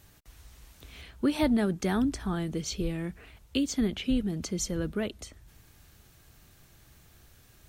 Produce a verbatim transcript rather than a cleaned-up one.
We had no downtime this year. It's an achievement to celebrate.